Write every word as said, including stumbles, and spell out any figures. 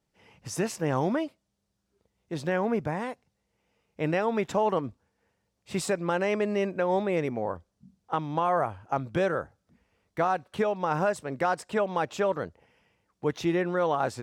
is this Naomi? Is Naomi back? And Naomi told him, she said, my name isn't Naomi anymore. I'm Mara. I'm bitter. God killed my husband. God's killed my children. What she didn't realize